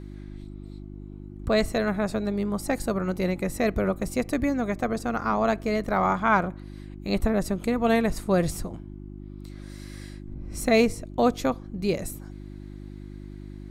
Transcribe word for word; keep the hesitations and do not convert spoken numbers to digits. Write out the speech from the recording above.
Puede ser una relación del mismo sexo, pero no tiene que ser. Pero lo que sí estoy viendo es que esta persona ahora quiere trabajar en esta relación, quiere poner el esfuerzo. seis, ocho, diez.